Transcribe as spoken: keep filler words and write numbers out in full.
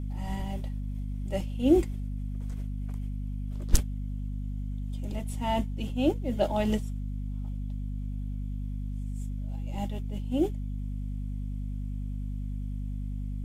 add the hing. Okay, let's add the hing. The oil is hot. So I added the hing.